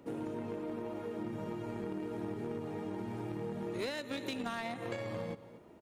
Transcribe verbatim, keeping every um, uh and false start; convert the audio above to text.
Everything I